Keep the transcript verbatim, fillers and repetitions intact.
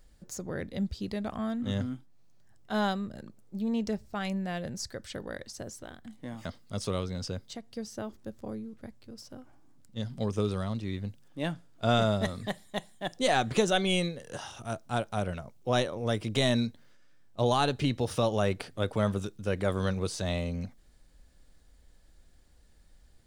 what's the word, impeded on. Yeah. Mm-hmm. Um, you need to find that in scripture where it says that. Yeah. Yeah, that's what I was going to say. Check yourself before you wreck yourself. Yeah, or those around you even. Yeah. Um, yeah, because I mean, I, I I don't know. Like like again, a lot of people felt like like whenever the, the government was saying,